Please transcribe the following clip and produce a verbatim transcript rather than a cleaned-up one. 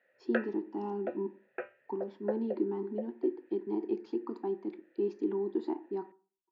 Siinkirjutajal kulus mõnikümmend minutit, et need ekslikud väited Eesti looduse ja